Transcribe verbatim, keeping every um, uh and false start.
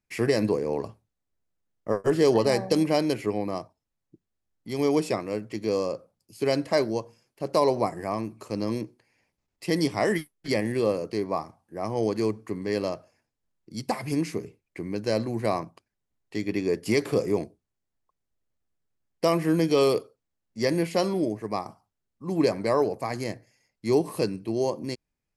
十点左右了。而而且我在登哦，山的时候呢，因为我想着这个，虽然泰国它到了晚上可能天气还是炎热的，对吧？然后我就准备了一大瓶水，准备在路上这个这个解渴用。当时那个沿着山路是吧，路两边儿我发现有很多那。